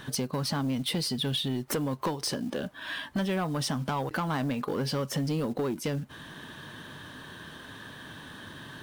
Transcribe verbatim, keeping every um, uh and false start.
结构下面确实就是这么构成的。那就让我想到我刚来美国的时候曾经有过一件